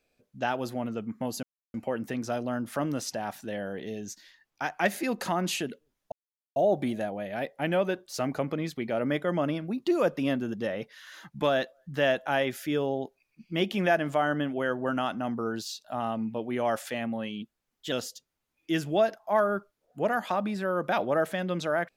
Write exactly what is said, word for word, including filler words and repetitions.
that was one of the most important things I learned from the staff there is I, I feel cons should all be that way. I, I know that some companies, we got to make our money, and we do at the end of the day, but that I feel making that environment where we're not numbers, um, but we are family just is what our, what our hobbies are about, what our fandoms are